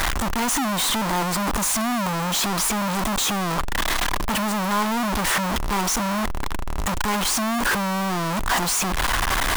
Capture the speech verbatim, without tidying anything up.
The person who stood there was not the same man she had seen hitherto. It was a very different person, the person who knew her secret.